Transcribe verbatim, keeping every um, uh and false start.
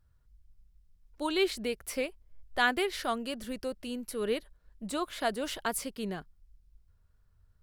police দেখছে, তাঁদের সঙ্গে ধৃত তিন চোরের যোগসাজশ আছে কিনা